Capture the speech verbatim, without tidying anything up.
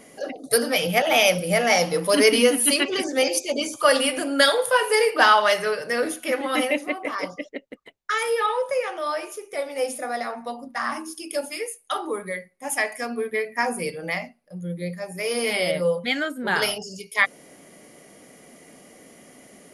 Tudo bem, releve, releve. Eu poderia simplesmente ter escolhido não fazer igual, mas eu, eu fiquei morrendo de vontade. Aí ontem à noite, terminei de trabalhar um pouco tarde, o que que eu fiz? Hambúrguer. Tá certo que é hambúrguer caseiro, né? Hambúrguer É, caseiro, menos o mal. blend de carne